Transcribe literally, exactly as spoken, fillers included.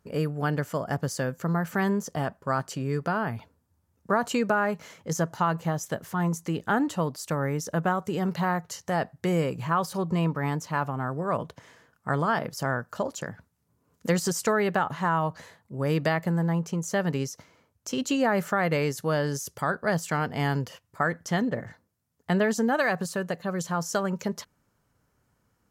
a wonderful episode from our friends at Brought to You By. Brought to You By is a podcast that finds the untold stories about the impact that big household name brands have on our world, our lives, our culture. There's a story about how, way back in the nineteen seventies, T G I Fridays was part restaurant and part tender. And there's another episode that covers how selling Kentucky